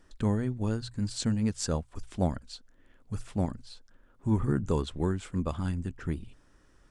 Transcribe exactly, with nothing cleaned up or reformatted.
Story was concerning itself with Florence, with Florence, who heard those words from behind the tree.